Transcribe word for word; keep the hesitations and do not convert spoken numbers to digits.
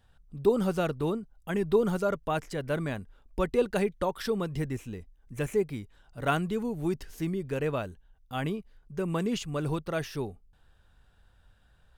दोन हजार दोन आणि दोन हजार पाचच्या दरम्यान पटेल काही टॉक शोमध्ये दिसले, जसे की रांदेवू वुइथ सिमी गरेवाल आणि द मनीष मल्होत्रा शो.